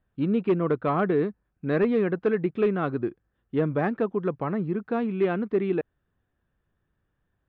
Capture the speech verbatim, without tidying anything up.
இன்னிக்கு என்னோட கார்டு நிறைய இடத்துல டிக்ளைன் ஆகுது. என் பேங்க் அக்கவுண்ட்ல பணம் இருக்கா இல்லையான்னு தெரியல.